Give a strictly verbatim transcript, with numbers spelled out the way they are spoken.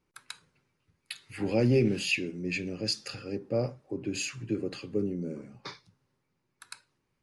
Vous raillez, monsieur, mais je ne resterai pas au-dessous de votre bonne humeur.